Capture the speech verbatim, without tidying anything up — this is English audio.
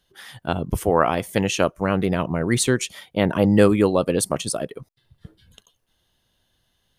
uh, before I finish up rounding out my research, and I know you'll love it as much as I do.